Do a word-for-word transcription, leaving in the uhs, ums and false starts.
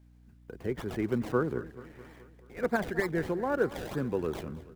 That takes us even further. You know, Pastor Greg, there's a lot of symbolism